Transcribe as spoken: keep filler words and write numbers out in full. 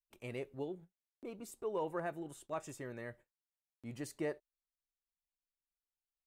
and it will maybe spill over, have little splotches here and there. You just get